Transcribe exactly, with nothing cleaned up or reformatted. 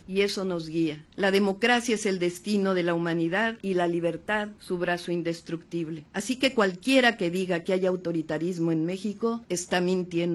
y eso nos guía. La democracia es el destino de la humanidad y la libertad su brazo indestructible. Así que cualquiera que diga que hay autoritarismo en México está mintiendo.